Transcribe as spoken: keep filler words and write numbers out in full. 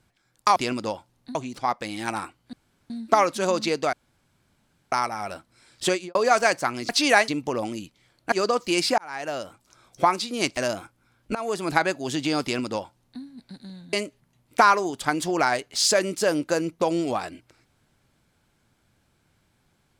奥跌那么多，奥皮拖平啊啦。到了最后阶段，拉拉了，所以油要再涨一下，既然已经不容易，那油都跌下来了，黄金也跌了，那为什么台北股市今天又跌那么多？嗯嗯嗯。今天大陆传出来，深圳跟东莞